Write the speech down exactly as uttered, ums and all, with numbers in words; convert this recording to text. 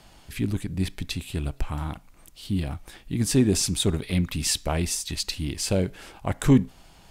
If you look at this particular part here, you can see there's some sort of empty space just here. So I could